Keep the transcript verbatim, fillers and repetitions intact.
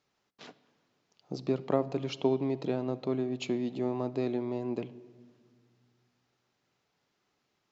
сбер правда ли что у дмитрия анатольевича видеомодели мендель